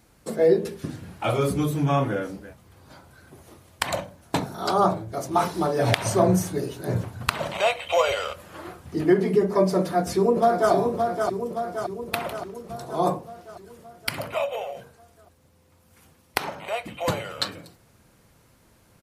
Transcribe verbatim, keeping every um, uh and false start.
Fällt. Also es ist nur zum Warmwerden. Ja, das macht man ja auch sonst nicht. Ne? Next player. Die nötige Konzentration war da. Oh. Double. Next player.